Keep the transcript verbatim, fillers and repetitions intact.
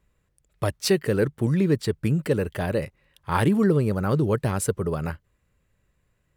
பச்ச கலர் புள்ளி வச்ச பிங்க் கலர் கார அறிவுள்ளவன் எவனாவது ஓட்ட ஆசைப்படுவானா?